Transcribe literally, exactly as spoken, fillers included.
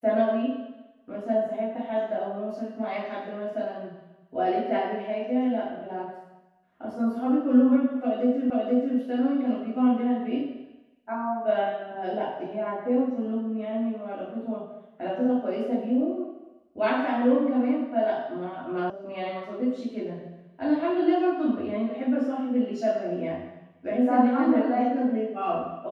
ثانوي مثلًا صاحبت حد أو هي وصلت معايا لحد مثلًا وقالت لي عليه حاجة، لأ بالعكس، أصلًا صحابي كلّهم برضه بتوع إعدادي وفي ثانوي كانوا بييجوا عندنا البيت، آه. فلأ هي عارفاهم كلّهم يعني وعلاقتهم علاقتها كويسة بيهم، وعارفة أهلهم كمان، فلأ ما ما يعني ما صادفش كده. أنا الحمد لله برضه ب يعني باحب أصاحب اللي شبهي يعني، باحس ده إن إحنا الحمد لله. تربيتنا زي بعض.